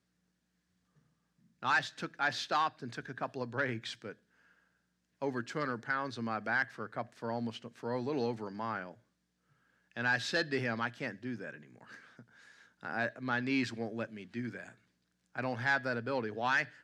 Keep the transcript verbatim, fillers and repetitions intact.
Now, I, took, I stopped and took a couple of breaks, but over two hundred pounds on my back for a couple, for almost for a little over a mile. And I said to him, I can't do that anymore. I, my knees won't let me do that. I don't have that ability. Why?